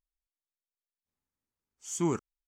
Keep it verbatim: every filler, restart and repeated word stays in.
sur